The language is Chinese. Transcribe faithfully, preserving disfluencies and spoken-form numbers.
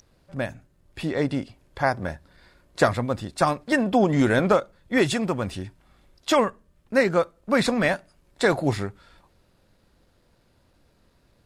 P A D Padman 讲什么问题？讲印度女人的月经的问题，就是那个卫生棉这个故事。